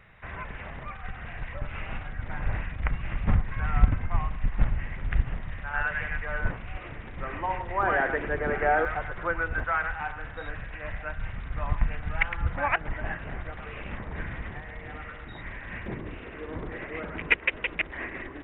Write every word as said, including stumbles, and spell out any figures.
I think they're going to go at the Quinlan Designer Admin Village Fiesta, rolling round the back of the net, jumping